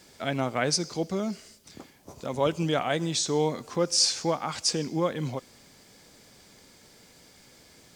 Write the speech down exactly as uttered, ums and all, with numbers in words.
einer Reisegruppe. Da wollten wir eigentlich so kurz vor achtzehn Uhr im Hotel